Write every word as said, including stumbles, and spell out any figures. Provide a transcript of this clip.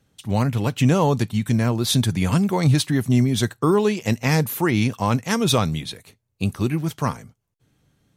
Wanted to let you know that you can now listen to The Ongoing History of New Music early and ad-free on Amazon Music, included with Prime.